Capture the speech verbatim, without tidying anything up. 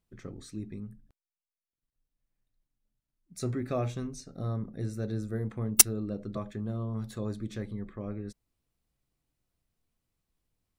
have trouble sleeping. Some precautions um, is that it is very important to let the doctor know, to always be checking your progress.